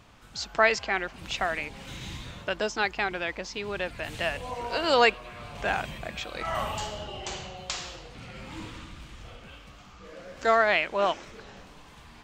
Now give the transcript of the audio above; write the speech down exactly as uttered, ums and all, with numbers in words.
surprise counter from Chardy. That does not counter there because he would have been dead. Ugh, like that, actually. Alright, well.